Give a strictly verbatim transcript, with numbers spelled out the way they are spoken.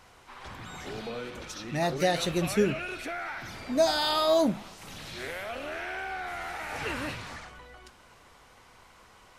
Mad dash against who? No!